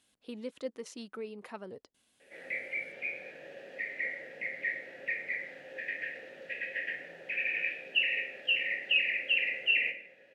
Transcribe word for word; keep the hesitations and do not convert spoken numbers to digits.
He lifted the sea-green coverlet.